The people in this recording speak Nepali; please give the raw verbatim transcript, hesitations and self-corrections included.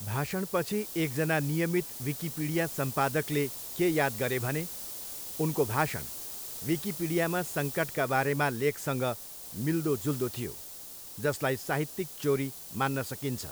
भाषणपछि एकजना नियमित विकिपीडिया सम्पादकले के याद गरे भने उनको भाषण विकिपीडियामा सङ्कटका बारेमा लेखसँग मिल्दोजुल्दो थियो, जसलाई साहित्यिक चोरी मान्न सकिन्छ।